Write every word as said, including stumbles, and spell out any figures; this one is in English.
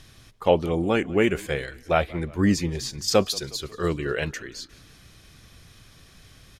called it a lightweight affair lacking the breeziness and substance of earlier entries.